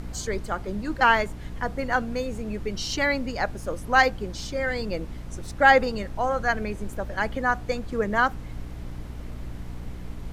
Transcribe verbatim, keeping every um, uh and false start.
Straight Talk. And you guys have been amazing. You've been sharing the episodes, like and sharing and subscribing and all of that amazing stuff. And I cannot thank you enough.